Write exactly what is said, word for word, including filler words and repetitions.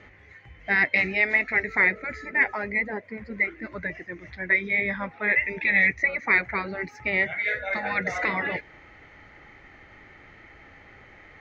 Area में twenty five foots है। आगे जाते हैं तो देखते हैं उधर कितने फुट है। ये यहाँ पर इनके रेट्स हैं, ये फाइव थाउजेंड्स के हैं, तो वो डिस्काउंट हो